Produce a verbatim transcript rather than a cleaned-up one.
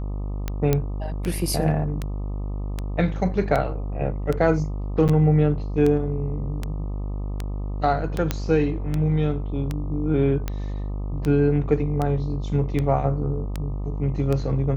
sim. uh, profissional. É, é muito complicado. É, por acaso estou num momento de. Ah, atravessei um momento de, de um bocadinho mais desmotivado, um pouco de motivação, digamos